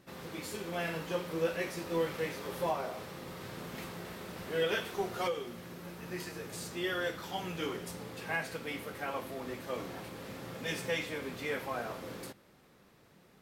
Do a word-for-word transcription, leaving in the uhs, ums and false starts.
to be Superman and jump through the exit door in case of a fire. Your electrical code. This is exterior conduit, which has to be for California code. In this case, you have a G F I outlet.